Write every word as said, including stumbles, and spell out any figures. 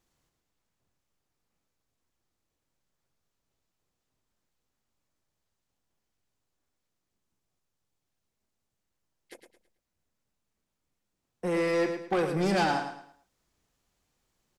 Eh, pues mira,